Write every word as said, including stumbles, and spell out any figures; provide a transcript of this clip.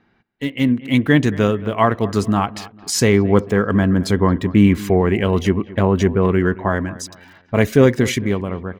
And and granted, the the article does not say what their amendments are going to be for the eligi eligibility requirements, but I feel like there should be a letter of rec